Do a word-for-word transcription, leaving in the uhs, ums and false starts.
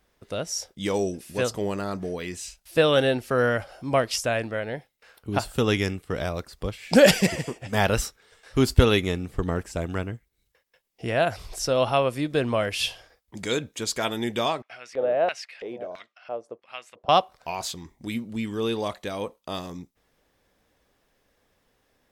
with us. Yo, what's Fill, going on, boys? Filling in for Mark Steinbrenner. Who's huh. filling in for Alex Bush? Mattis. Who's filling in for Mark Steinbrenner? Yeah. So how have you been, Marsh? Good. Just got a new dog. I was gonna ask. Hey, dog. How's the How's the pup? Awesome. We we really lucked out. Um,